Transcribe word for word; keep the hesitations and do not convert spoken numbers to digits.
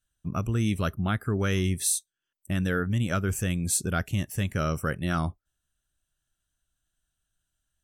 I believe like microwaves, and there are many other things that I can't think of right now.